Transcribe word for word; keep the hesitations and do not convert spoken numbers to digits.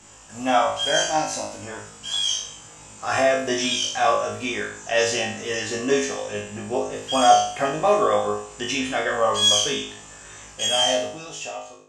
Now, bear in mind something here. I have the Jeep out of gear, as in it is in neutral. It, when I turn the motor over, the Jeep's not going to run over my feet. And I have the wheels chopped.